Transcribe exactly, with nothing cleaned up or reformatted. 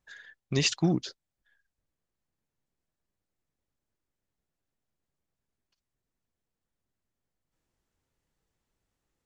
nicht gut.